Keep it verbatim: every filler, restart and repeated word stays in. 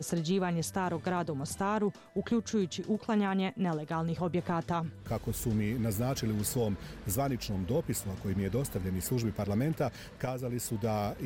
sređivanje starog grada u Mostaru, uključujući uklanjanje nelegalnih objekata. Kako su mi naznačili u svom zvaničnom dopisu, koji mi je dostavljen iz službi parlamenta, kazali su da